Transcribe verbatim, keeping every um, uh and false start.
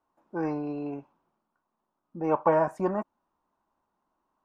de, de operaciones